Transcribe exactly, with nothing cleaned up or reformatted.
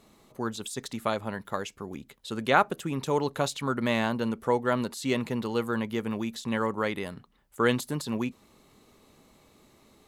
upwards of six thousand five hundred cars per week. So the gap between total customer demand and the program that C N can deliver in a given week's narrowed right in. For instance, in week